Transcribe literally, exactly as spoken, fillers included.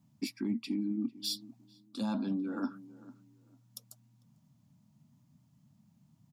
Street to Stavanger.